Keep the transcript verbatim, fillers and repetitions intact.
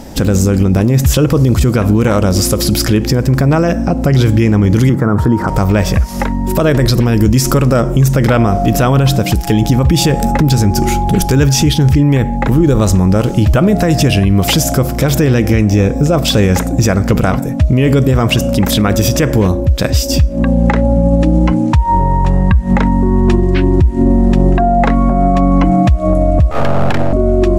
Teraz za oglądanie, strzel pod nią kciuka w górę oraz zostaw subskrypcję na tym kanale, a także wbij na mój drugi kanał, czyli Chata w lesie. Wpadaj także do mojego Discorda, Instagrama i całą resztę, wszystkie linki w opisie. Tymczasem cóż, to już tyle w dzisiejszym filmie. Mówił do was Mondor i pamiętajcie, że mimo wszystko w każdej legendzie zawsze jest ziarnko prawdy. Miłego dnia wam wszystkim, trzymajcie się ciepło, cześć!